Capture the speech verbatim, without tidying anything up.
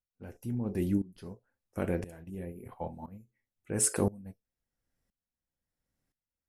La timo de juĝo fare de aliaj homoj preskaŭ ne konsistiĝis.